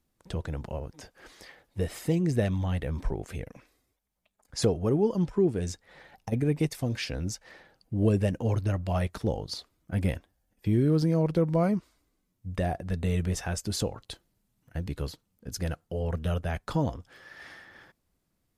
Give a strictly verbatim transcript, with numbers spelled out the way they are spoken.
talking about the things that might improve here. So what will improve is aggregate functions with an order by clause. Again, if you're using order by, that the database has to sort, right? Because it's going to order that column.